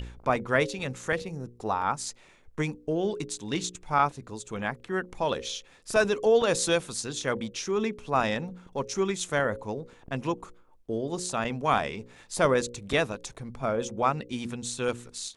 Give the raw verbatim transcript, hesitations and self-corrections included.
by grating and fretting the glass, bring all its least particles to an accurate polish, so that all their surfaces shall be truly plane or truly spherical and look all the same way, so as together to compose one even surface.